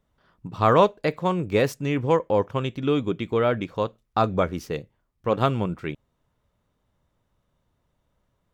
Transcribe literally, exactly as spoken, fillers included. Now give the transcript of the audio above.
ভাৰত এখন গেছ নিৰ্ভৰ অৰ্থনীতিলৈ গতি কৰাৰ দিশত আগবাঢ়িছেঃ প্ৰধানমন্ত্ৰী